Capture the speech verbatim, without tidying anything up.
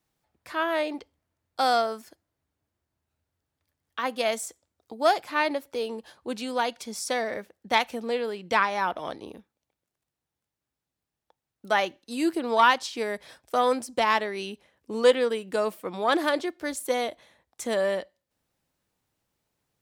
kind of, I guess, what kind of thing would you like to serve that can literally die out on you? Like, you can watch your phone's battery literally go from one hundred percent to